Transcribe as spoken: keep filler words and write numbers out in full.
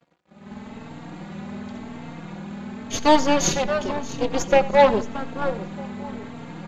Что за ошибки? Ты бестолковый.